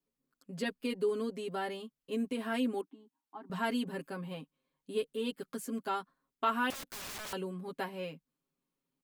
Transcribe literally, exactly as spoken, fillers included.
जबकि दोनों दीवारें इंतहाई मोटी और भारी भरकम हैं। ये एक किस्म का पहाड़ मालूम होता है।